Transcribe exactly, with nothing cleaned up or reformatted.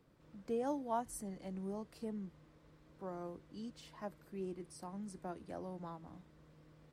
Dale Watson and Will Kimbrough each have created songs about Yellow Mama.